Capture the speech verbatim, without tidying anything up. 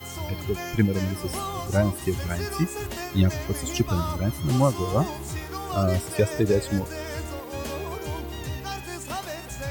Като, примерно, с украинския граници и някакъв път с чупен на граници на моя глава, а, с тази идея, че